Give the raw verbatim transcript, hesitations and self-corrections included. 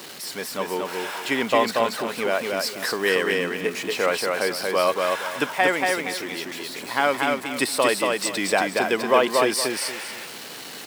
Smith's novel. novel. Julian Barnes kind of talking about his career in literature, I suppose, as well. The pairing thing is really interesting. How have you decided to do that? Did the writers